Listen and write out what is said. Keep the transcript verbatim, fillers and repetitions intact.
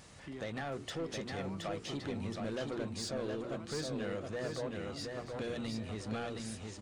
They now tortured him by keeping his malevolent soul a prisoner of their bodies, burning his mouth,